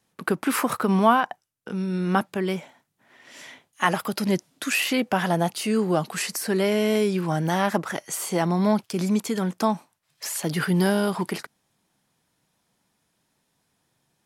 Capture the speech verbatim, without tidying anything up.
que plus fort que moi m'appelait. Alors quand on est touché par la nature ou un coucher de soleil ou un arbre, c'est un moment qui est limité dans le temps. Ça dure une heure ou quelque